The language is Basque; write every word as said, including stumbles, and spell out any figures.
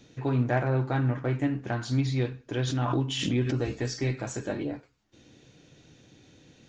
indarra daukan norbaiten transmisio tresna huts bihurtu daitezke kazetariak.